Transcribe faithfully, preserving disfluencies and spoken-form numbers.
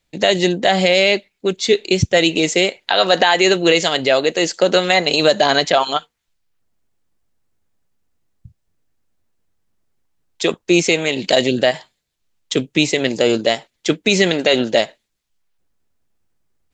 मिलता जुलता है कुछ इस तरीके से। अगर बता दिए तो पूरे ही समझ जाओगे, तो इसको तो मैं नहीं बताना चाहूंगा। चुप्पी से मिलता जुलता है। चुप्पी से मिलता जुलता है। चुप्पी से मिलता जुलता है।